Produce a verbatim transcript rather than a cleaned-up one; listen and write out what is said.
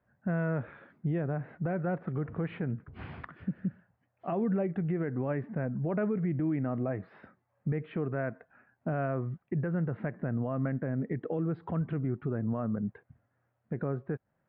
Uh, yeah, that, that that's a good question. I would like to give advice that whatever we do in our lives, make sure that uh, it doesn't affect the environment and it always contribute to the environment because this